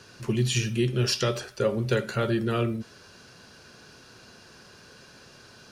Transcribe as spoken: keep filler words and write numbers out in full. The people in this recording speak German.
Politische Gegner statt, darunter Kardinal